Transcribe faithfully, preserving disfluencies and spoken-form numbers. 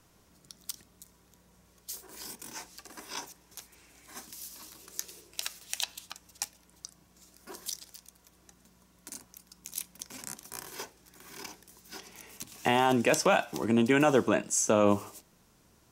And guess what? We're gonna do another blend. So